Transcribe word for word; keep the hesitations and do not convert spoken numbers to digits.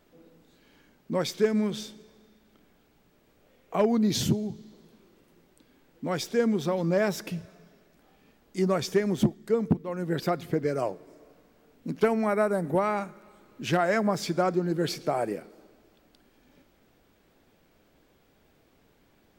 Nós temos a Unisul, nós temos a Unesc e nós temos o campo da Universidade Federal. Então, Araranguá já é uma cidade universitária.